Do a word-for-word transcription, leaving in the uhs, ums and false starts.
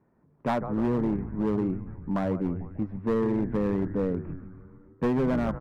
God's really, really mighty. He's very, very big. Bigger than our